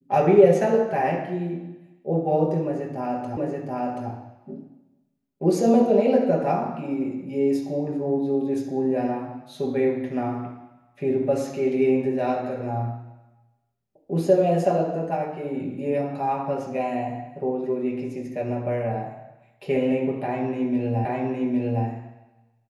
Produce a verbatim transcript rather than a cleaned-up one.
अभी ऐसा लगता है कि वो बहुत ही मज़ेदार था मज़ेदार था। उस समय तो नहीं लगता था कि ये स्कूल रोज़ रोज़ स्कूल जाना, सुबह उठना, फिर बस के लिए इंतज़ार करना। उस समय ऐसा लगता था कि ये हम कहाँ फँस गए हैं, रोज़ रोज़ एक ही चीज़ करना पड़ रहा है, खेलने को टाइम नहीं मिल रहा है टाइम नहीं मिल रहा है।